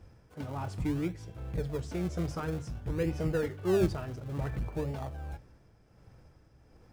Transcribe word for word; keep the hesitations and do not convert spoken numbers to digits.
in the last few weeks is we're seeing some signs, or maybe some very early signs of the market cooling off